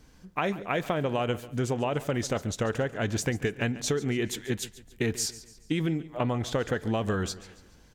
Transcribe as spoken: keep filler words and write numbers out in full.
I, I find a lot of, there's a lot of funny stuff in Star Trek. I just think that, and certainly it's, it's, it's, even among Star Trek lovers,